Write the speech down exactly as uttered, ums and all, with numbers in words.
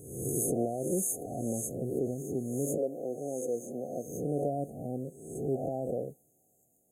largest and most influential Muslim organization of Trinidad and Tobago.